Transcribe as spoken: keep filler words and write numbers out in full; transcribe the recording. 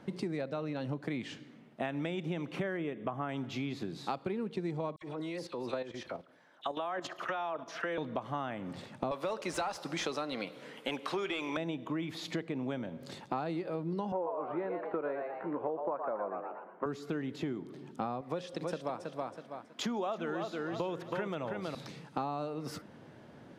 chytili a dali na ňo kríž. And made him carry it behind Jesus. A prinútili ho, aby ho niesol za Ježiša. A large crowd trailed behind. A veľký zástup išiel za nimi, including many grief-stricken women. Aj mnoho žien, ktoré ho oplakávali. Verse thirty-two. A verš tridsaťdva. Two others, both criminals. A